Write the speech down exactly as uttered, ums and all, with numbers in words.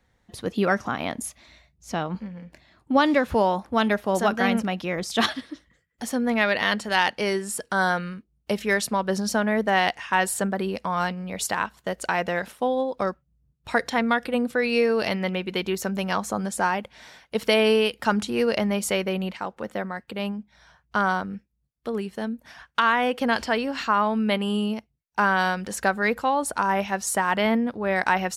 with your clients. So mm-hmm. wonderful, wonderful. Something, what grinds my gears, John? Something I would add to that is um, if you're a small business owner that has somebody on your staff that's either full or part-time marketing for you, and then maybe they do something else on the side, if they come to you and they say they need help with their marketing, um, believe them. I cannot tell you how many um, discovery calls I have sat in where I have